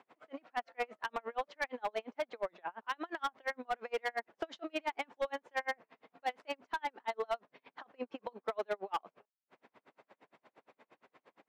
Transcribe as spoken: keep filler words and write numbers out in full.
Cindy Pressgraves. I'm a realtor in Atlanta, Georgia. I'm an author, motivator, social media influencer, but at the same time, I love helping people grow their wealth.